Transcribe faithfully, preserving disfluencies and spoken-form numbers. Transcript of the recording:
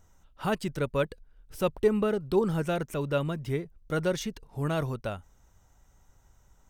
हा चित्रपट सप्टेंबर दोन हजार चौदा मध्ये प्रदर्शित होणार होता.